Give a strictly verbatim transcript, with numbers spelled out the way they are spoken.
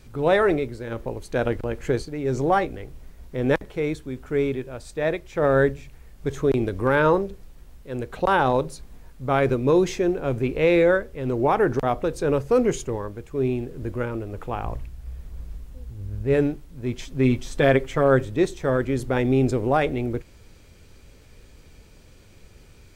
glaring example of static electricity is lightning. In that case, we've created a static charge between the ground and the clouds by the motion of the air and the water droplets in a thunderstorm between the ground and the cloud. Then the, ch the static charge discharges by means of lightning.